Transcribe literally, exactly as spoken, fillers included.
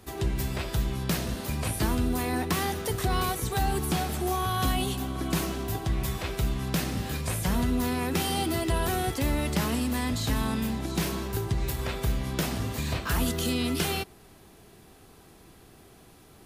Somewhere at the crossroads of why, somewhere in another dimension, I can hear